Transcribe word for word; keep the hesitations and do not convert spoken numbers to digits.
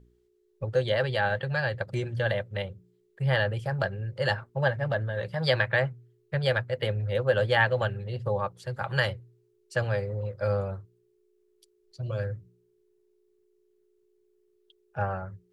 Mục tiêu dễ bây giờ trước mắt là tập gym cho đẹp nè. Thứ hai là đi khám bệnh, ý là không phải là khám bệnh mà là khám da mặt đấy. Khám da mặt để tìm hiểu về loại da của mình để phù hợp sản phẩm này. Xong rồi ờ xong rồi ờ